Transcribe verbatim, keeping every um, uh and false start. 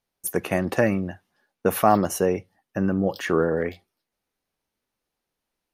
the canteen, the pharmacy and the mortuary.